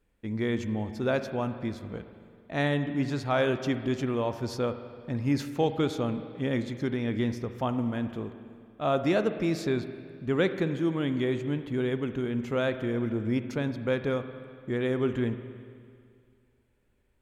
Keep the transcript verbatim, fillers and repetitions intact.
engage more. So that's one piece of it. And we just hired a chief digital officer, and he's focused on executing against the fundamental. Uh, the other piece is direct consumer engagement. You're able to interact, you're able to read trends better, you're able to